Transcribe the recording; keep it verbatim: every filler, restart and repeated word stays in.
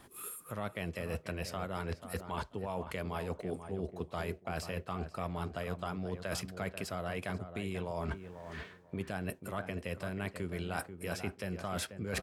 rakenteet, että ne saadaan, että et mahtuu aukeamaan joku luukku tai pääsee tankkaamaan tai jotain muuta ja sitten kaikki saadaan ikään kuin piiloon, mitä ne rakenteita on näkyvillä ja sitten taas myös